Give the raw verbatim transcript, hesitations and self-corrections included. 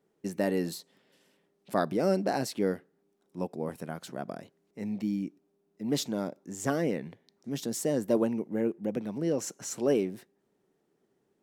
is that is far beyond, but ask your local Orthodox rabbi. In the in Mishnah Zion, the Mishnah says that when Re- Rebbe Gamliel's slave